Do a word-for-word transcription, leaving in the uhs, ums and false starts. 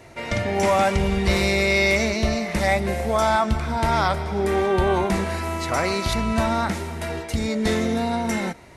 วันนี้แห่งความภาคภูมิชัยชนะที่เหนือ